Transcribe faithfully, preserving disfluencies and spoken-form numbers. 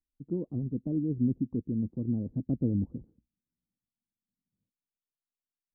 Aunque tal vez México tiene forma de zapato de mujer.